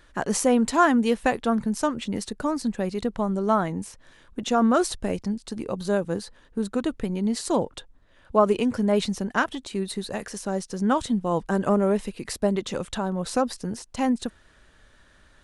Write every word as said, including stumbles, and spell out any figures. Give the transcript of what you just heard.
At the same time, the effect on consumption is to concentrate it upon the lines which are most patent to the observers whose good opinion is sought, while the inclinations and aptitudes whose exercise does not involve an honorific expenditure of time or substance tends to